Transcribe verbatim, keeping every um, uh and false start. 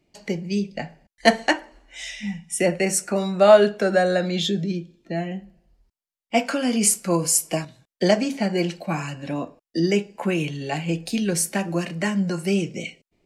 vita. Siete sconvolto dalla Giuditta, eh? Ecco la risposta. La vita del quadro l'è quella che chi lo sta guardando vede.